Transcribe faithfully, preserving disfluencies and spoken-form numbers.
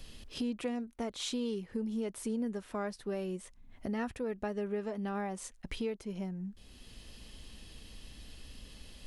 He dreamt that she, whom he had seen in the forest ways, and afterward by the river Anaris, appeared to him.